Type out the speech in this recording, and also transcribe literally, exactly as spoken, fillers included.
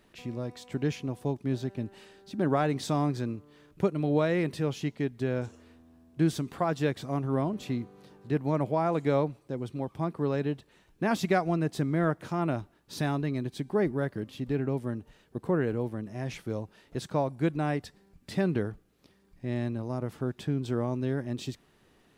She likes traditional folk music, and she's been writing songs and putting them away until she could uh, do some projects on her own. She did one a while ago that was more punk-related. Now she got one that's Americana sounding, and it's a great record. She did it over and recorded it over in Asheville. It's called Goodnight Tender, and a lot of her tunes are on there, and she's